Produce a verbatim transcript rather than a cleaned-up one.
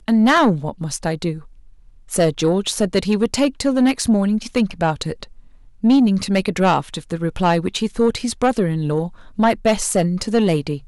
"And now what must I do?" Sir George said that he would take till the next morning to think about it, meaning to make a draft of the reply which he thought his brother-in-law might best send to the lady.